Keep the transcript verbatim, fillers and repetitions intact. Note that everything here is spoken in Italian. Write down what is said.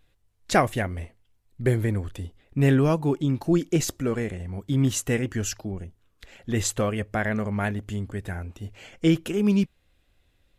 Ciao fiamme, benvenuti nel luogo in cui esploreremo i misteri più oscuri, le storie paranormali più inquietanti e i crimini